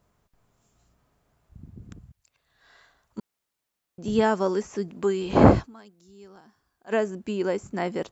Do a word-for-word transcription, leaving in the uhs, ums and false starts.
Дьяволы судьбы, могила разбилась на вертеп.